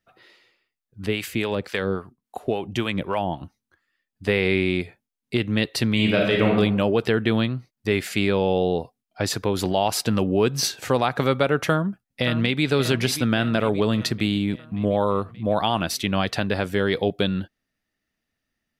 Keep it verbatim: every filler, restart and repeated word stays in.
they feel like they're, quote, doing it wrong. They admit to me that they don't really know what they're doing. They feel, I suppose, lost in the woods, for lack of a better term. And maybe those yeah, are just maybe, the men that are willing to be more more honest. You know, I tend to have very open